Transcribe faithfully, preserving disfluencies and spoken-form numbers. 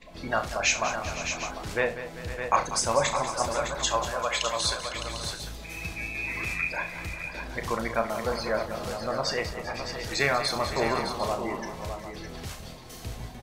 inatlaşma ve artık savaş tamtamlarının çalmaya başlaması ekonomik anlamda ziyade nasıl etkileyecek, bize yansıması olur mu falan diye